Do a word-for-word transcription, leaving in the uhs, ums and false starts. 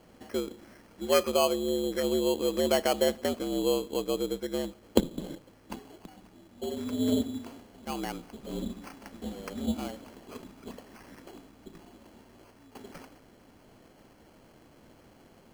Cool. You work with all the unions, and we will we'll bring back our best thinking, and we'll, we'll go through this again. No, ma'am. All right.